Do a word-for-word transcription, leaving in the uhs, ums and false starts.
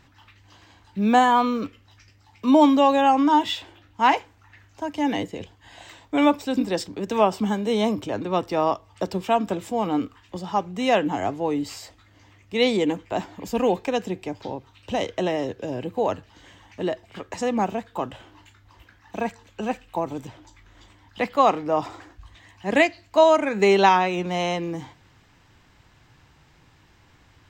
Men måndagar annars, nej, tackar jag nej till. Men det var absolut inte det. Vet du vad som hände egentligen? Det var att jag, jag tog fram telefonen och så hade jag den här voice-grejen uppe. Och så råkade jag trycka på play, eller eh, rekord. Eller, säger man rekord? Re- rekord. Rekord då. Rekordilainen.